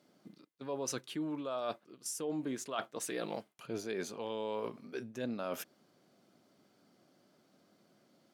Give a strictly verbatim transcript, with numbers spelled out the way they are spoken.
Det var bara så coola zombie-slaktarscener. Precis, och denna